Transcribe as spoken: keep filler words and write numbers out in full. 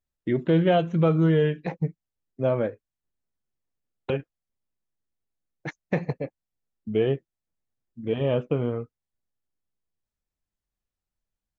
E o P V A desse bagulho aí? Não, velho. Bem, bem essa mesmo.